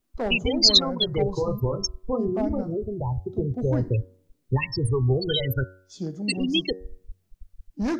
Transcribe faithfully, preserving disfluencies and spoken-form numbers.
搞出我来的公司一般呢都不会写中国字，也